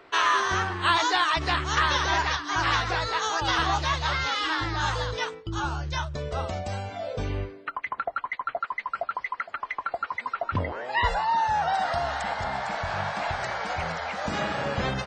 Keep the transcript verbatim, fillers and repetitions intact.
Ada, ada, ada, ada, ada, ada.